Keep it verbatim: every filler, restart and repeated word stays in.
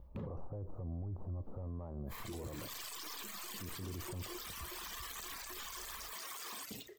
Бросается мультинациональность города. Если